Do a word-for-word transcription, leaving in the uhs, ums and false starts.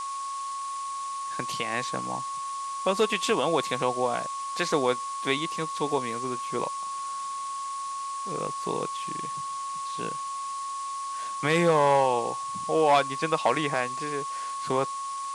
很甜是吗？恶作剧之吻我听说过哎，这是我唯一听说过名字的剧了。恶作剧之没有哇，你真的好厉害！你这是说